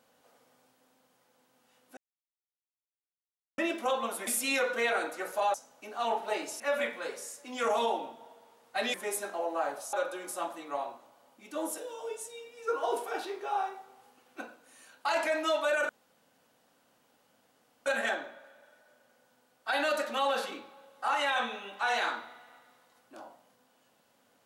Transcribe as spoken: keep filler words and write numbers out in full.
Many problems we see your parent, your father, in our place, every place, in your home, and you face in our lives. They're doing something wrong. You don't say, oh, he's, he's an old-fashioned guy. I can know better than him. I know technology. I am, I am. No.